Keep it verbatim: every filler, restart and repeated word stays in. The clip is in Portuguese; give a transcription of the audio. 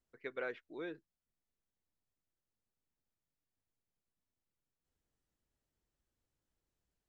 pra quebrar as coisas.